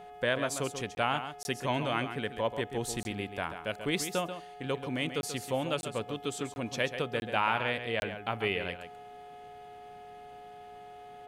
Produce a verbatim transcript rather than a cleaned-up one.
per la società secondo anche le proprie possibilità. Per questo il documento si fonda soprattutto sul concetto del dare e avere.